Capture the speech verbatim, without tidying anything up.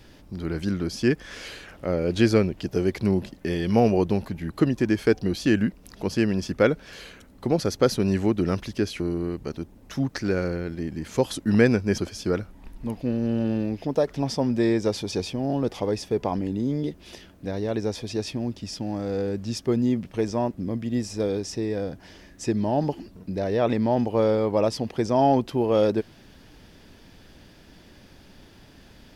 de la ville de Sierre. Euh, Jason, qui est avec nous, est membre donc du comité des fêtes, mais aussi élu, conseiller municipal. Comment ça se passe au niveau de l'implication bah, de toutes la, les, les forces humaines nées au festival ? Donc on contacte l'ensemble des associations, le travail se fait par mailing. Derrière, les associations qui sont euh, disponibles, présentes, mobilisent euh, ces, euh, ces membres. Derrière, les membres euh, voilà, sont présents autour euh, de...